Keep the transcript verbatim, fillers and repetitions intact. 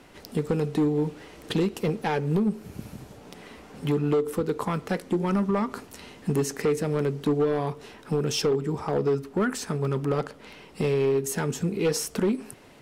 you're going to do click and add new. You look for the contact you want to block. In this case, I'm going to do a, I'm going to show you how this works. I'm going to block a Samsung S three.